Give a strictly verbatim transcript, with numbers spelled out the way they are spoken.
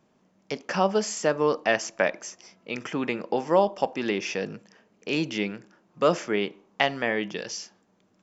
it covers several aspects including overall population ageing birth rate and marriages